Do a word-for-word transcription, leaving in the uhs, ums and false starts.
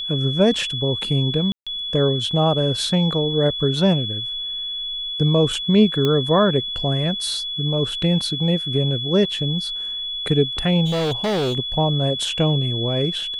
of the vegetable kingdom, there was not a single representative. The most meager of Arctic plants, the most insignificant of lichens, could obtain no hold upon that stony waste.